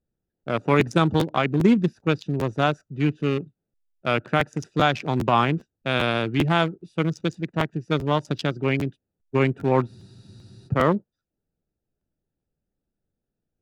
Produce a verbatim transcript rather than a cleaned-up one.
Uh, for example, I believe this question was asked due to uh, Krax's flash on bind. Uh, we have certain specific tactics as well, such as going into, going towards Pearl.